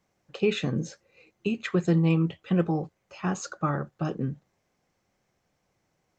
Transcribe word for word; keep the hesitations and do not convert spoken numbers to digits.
applications, each with a named pinnable taskbar button.